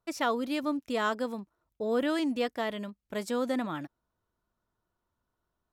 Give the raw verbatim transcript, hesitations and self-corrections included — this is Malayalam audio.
ശൗര്യവും ത്യാഗവും ഓരോ ഇന്ത്യാക്കാരനും പ്രചോദനമാണ്.